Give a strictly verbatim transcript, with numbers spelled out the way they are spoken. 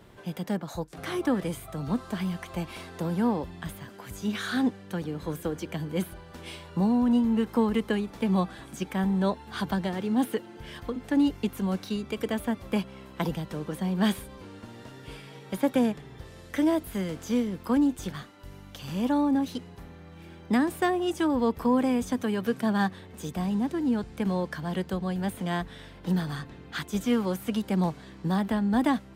え例えば北海道ですともっと早くて土曜朝ごじはんという放送時間です。モーニングコールといっても時間の幅があります。本当にいつも聞いてくださってありがとうございます。さてくがつじゅうごにちは敬老の日。何歳以上を高齢者と呼ぶかは時代などによっても変わると思いますが、今ははちじゅうを過ぎてもまだまだ